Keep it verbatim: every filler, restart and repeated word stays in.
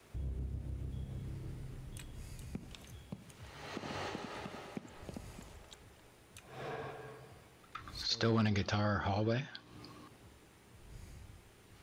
Still in a guitar hallway?